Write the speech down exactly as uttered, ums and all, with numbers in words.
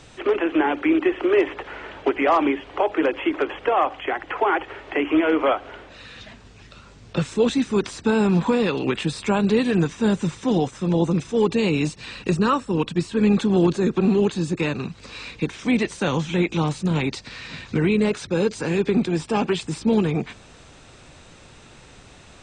has now been dismissed, with the Army's popular Chief of Staff, Jack Twat, taking over. A forty-foot sperm whale, which was stranded in the Firth of Forth for more than four days, is now thought to be swimming towards open waters again. It freed itself late last night. Marine experts are hoping to establish this morning